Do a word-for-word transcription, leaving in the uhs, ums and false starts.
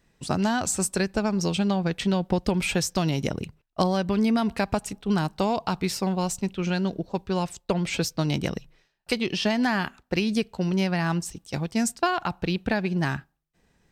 Zuzana, sa stretávam so ženou väčšinou potom šesť nedeli. Lebo nemám kapacitu na to, aby som vlastne tú ženu uchopila v tom šesť nedeli. Keď žena príde ku mne v rámci tehotenstva a prípravy na